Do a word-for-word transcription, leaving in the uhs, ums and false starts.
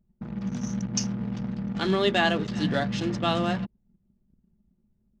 I'm really bad at with the directions, by the way.